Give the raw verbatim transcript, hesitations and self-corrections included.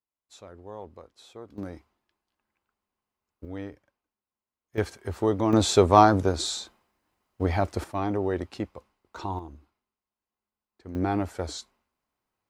outside world, but certainly we, if if we're going to survive this, we have to find a way to keep calm, to manifest